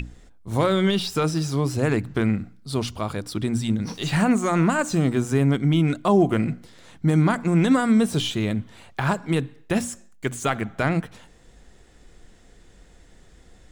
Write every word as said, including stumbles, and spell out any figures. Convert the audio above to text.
Woll mich, dass ich so selig bin, so sprach er zu den Sienen. Ich han San Martin gesehen mit minen Augen. Mir mag nun nimmer Misse schehen. Er hat mir des gesagt Dank,